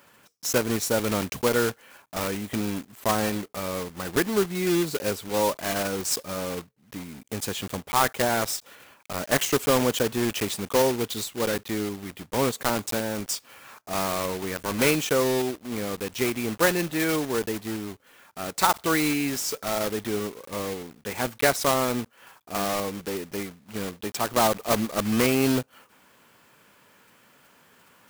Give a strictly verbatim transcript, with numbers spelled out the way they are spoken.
seventy-seven on Twitter. Uh, you can find uh, my written reviews as well as uh, the In Session Film podcast, uh, Extra Film, which I do, Chasing the Gold, which is what I do. We do bonus content. Uh, we have our main show, you know, that J D and Brendan do, where they do uh, top threes. Uh, they do. Uh, they have guests on. Um, they, they, you know, they talk about a, a main